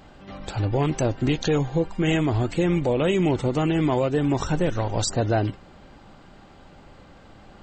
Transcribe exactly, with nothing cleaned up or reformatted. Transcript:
طالبان تطبیق حکم محاکم بالای معتادان مواد مخدر را آغاز کردند.